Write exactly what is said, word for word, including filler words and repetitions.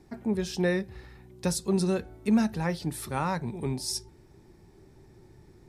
merken wir schnell, dass unsere immer gleichen Fragen uns